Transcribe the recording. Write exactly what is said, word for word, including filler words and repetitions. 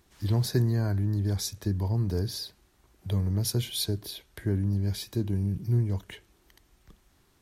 Il enseigna à l'université Brandeis, dans le Massachusetts, puis à l'université de New York.